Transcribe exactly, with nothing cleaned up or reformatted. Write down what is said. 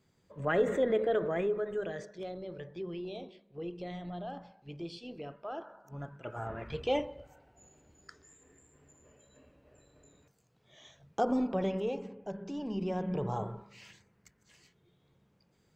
Y से लेकर Y one जो राष्ट्रीय आय में वृद्धि हुई है वही क्या है हमारा विदेशी व्यापार गुणक प्रभाव है। ठीक है, अब हम पढ़ेंगे अति निर्यात प्रभाव।